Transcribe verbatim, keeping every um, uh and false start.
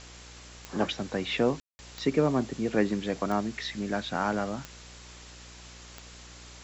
No obstant això, sí que va mantenir règims econòmics similars a Àlaba.